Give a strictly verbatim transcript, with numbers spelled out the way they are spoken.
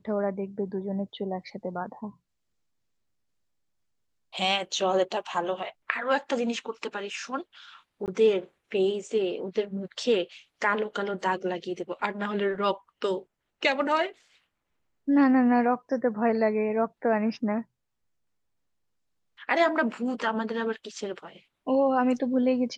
ওরা দেখবে দুজনের চুল একসাথে বাঁধা। হ্যাঁ চল, এটা ভালো হয়। আরো একটা জিনিস করতে পারি, শোন, ওদের ফেসে, ওদের মুখে কালো কালো দাগ লাগিয়ে দেবো, আর না হলে রক্ত। কেমন হয়? না না না, রক্ততে ভয় লাগে, রক্ত আনিস না। আরে আমরা ভূত, আমাদের আবার কিসের ভয়? ও, আমি তো ভুলে গেছি,